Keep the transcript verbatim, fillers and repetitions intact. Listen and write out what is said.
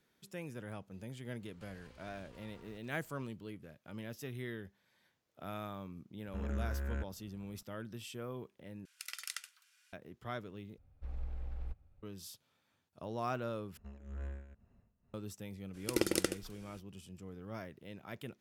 There's things that are helping. Things are going to get better, uh, and it, and I firmly believe that. I mean, I sit here, um, you know, last football season when we started this show, and uh, it privately was a lot of, oh, this thing's going to be over one day, so we might as well just enjoy the ride. And I can